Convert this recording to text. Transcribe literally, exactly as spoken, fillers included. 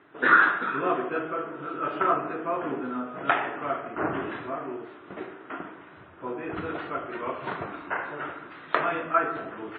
Labi, tad par, ar šādu te papildinātu darbu kārtību varbūt. Paldies, darbu kārtību apsakās. Aicinu.